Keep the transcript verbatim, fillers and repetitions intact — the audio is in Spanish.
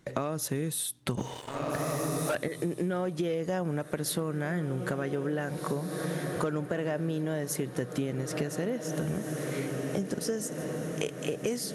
Haz esto. No llega una persona en un caballo blanco con un pergamino a decirte tienes que hacer esto, ¿no? Entonces, es